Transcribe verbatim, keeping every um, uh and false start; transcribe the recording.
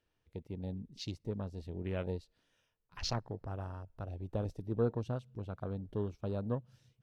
que tienen sistemas de seguridad a saco para, para evitar este tipo de cosas, pues acaben todos fallando